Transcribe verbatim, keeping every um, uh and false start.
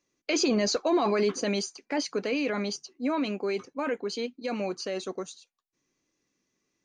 Esines omavolitsemist, käskude eiramist, joominguid, vargusi ja muud seesugust.